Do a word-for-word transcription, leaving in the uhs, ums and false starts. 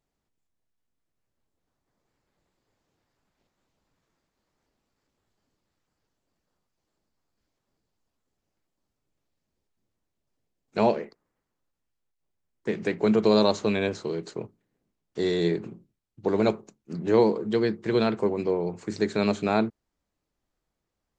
No, eh, te, te encuentro toda la razón en eso, de hecho. Eh, por lo menos yo, yo que tengo un arco cuando fui seleccionado nacional,